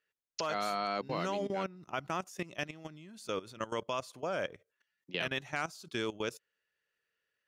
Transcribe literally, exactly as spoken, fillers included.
But uh, well, no I mean, one, I'm not seeing anyone use those in a robust way. Yeah. And it has to do with